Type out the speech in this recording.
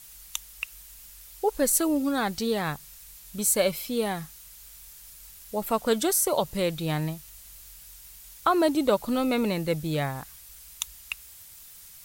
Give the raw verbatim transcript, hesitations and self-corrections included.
Wopese wo hunu ade a bisa afie a wofa kwadwo se opa aduane amadi dokono memene da bia